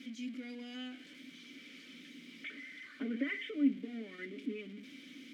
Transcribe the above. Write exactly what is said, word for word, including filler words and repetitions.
did you grow up? I was actually born in